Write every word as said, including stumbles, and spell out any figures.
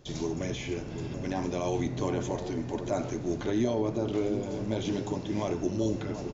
Singurul meci veneam de la o victorie foarte importantă cu Craiova, dar mergem în continuare cu muncă.